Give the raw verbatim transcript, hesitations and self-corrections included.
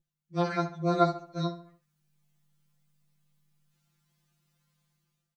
barato, barato, tá?